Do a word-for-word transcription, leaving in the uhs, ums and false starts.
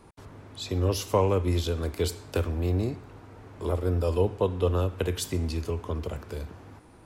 Si no es fa l'avís en aquest termini, l'arrendador pot donar per extingit el contracte.